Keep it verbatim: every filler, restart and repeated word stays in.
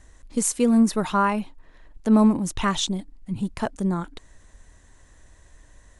His feelings were high, the moment was passionate, and he cut the knot.